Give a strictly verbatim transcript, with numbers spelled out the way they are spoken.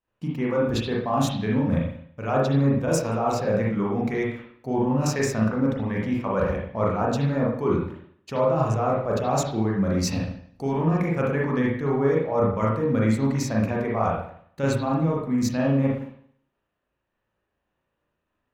कि केवल पिछले पाँच दिनों में राज्य में दस हज़ार से अधिक लोगों के कोरोना से संक्रमित होने की खबर है और राज्य में अब कुल चौदह हज़ार पचास कोविड मरीज हैं। कोरोना के खतरे को देखते हुए और बढ़ते मरीजों की संख्या के बाद तस्मानिया और क्वींसलैंड ने